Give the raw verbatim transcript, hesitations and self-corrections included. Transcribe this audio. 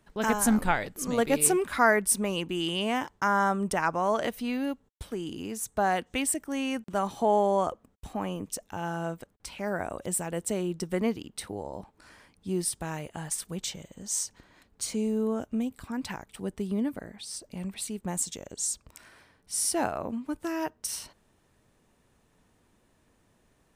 Look at um, some cards, maybe. Look at some cards, maybe. Um, dabble if you please. But basically, the whole point of tarot is that it's a divinity tool used by us witches to make contact with the universe and receive messages. So, with that